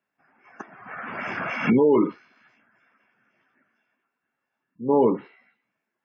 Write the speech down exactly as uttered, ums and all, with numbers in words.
null, null,